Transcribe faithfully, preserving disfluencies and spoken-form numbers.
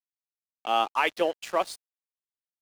Uh, I don't trust